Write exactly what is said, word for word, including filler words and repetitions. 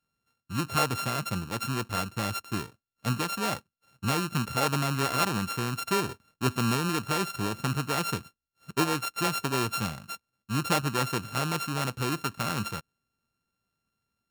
You call the shots on what's in your podcast too. And guess what? Now you can call them on your auto insurance too, with the Name Your Price tool from Progressive. It works just the way it sounds. You tell Progressive how much you want to pay for car insurance.